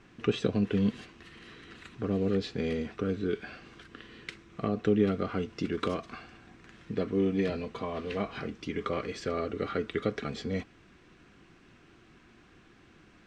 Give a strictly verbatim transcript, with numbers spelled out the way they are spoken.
としては本当にバラバラですね。とりあえずアートレアが入っているか、ダブルレアのカードが入っているか、エスアール が入っているかって感じですね。